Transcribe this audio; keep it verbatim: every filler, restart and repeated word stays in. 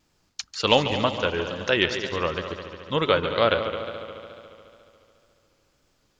Salongi materjalid on täiesti korralikud, nurgad ja kaared.